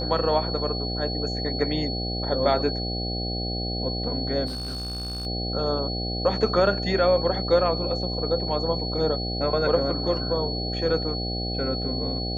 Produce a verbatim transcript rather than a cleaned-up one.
مرة واحدة برضه في حياتي، بس كان جميل، بحب اه. قعدته. قطام جامد يا اسطى. آه. رحت القاهرة كتير أوي، بروح القاهرة على طول، أصلا خروجاتي معظمها في القاهرة. اه وانا بروح في كمان الكوربة آه، وشيراتون. شيراتون اه.